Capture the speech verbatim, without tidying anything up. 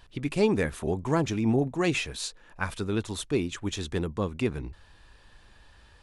He became therefore gradually more gracious after the little speech which has been above given.